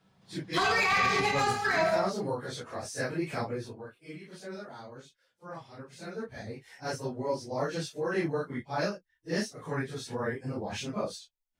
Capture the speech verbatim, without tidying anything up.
Hungry Action Hippos Proof. three thousand workers across seventy companies will work eighty percent of their hours for one hundred percent of their pay as the world's largest four-day workweek pilot. This, according to a story in the Washington Post.